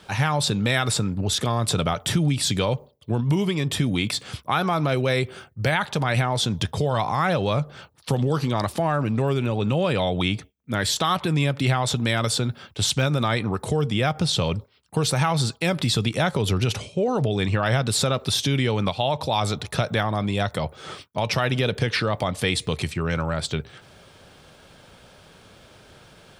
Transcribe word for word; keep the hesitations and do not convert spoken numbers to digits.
a house in Madison, Wisconsin about two weeks ago. We're moving in two weeks. I'm on my way back to my house in Decorah, Iowa, from working on a farm in northern Illinois all week. And I stopped in the empty house in Madison to spend the night and record the episode. Of course, the house is empty, so the echoes are just horrible in here. I had to set up the studio in the hall closet to cut down on the echo. I'll try to get a picture up on Facebook if you're interested.